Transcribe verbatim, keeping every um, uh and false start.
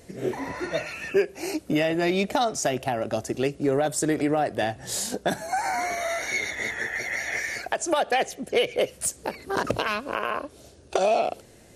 Yeah, no, you can't say carrot gotically. You're absolutely right there. That's my best bit.